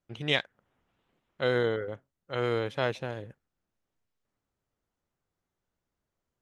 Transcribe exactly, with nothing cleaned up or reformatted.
ที่เนี่ยเออเออใช่ใช่